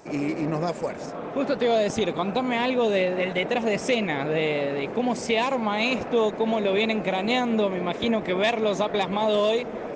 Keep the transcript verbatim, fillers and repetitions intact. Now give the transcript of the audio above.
y, y nos da fuerza. Justo te iba a decir, contame algo de, del detrás de escena, de, de cómo se arma esto, cómo lo vienen craneando. Me imagino que verlos ha plasmado hoy